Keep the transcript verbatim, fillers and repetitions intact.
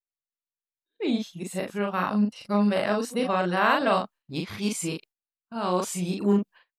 Oui, disse Flora, und ich komme aus der Valhalla. Ich risse. Oh, sie und